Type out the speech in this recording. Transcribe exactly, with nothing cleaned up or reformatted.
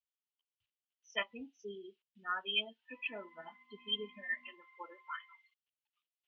Second seed Nadia Petrova defeated her in the quarterfinals.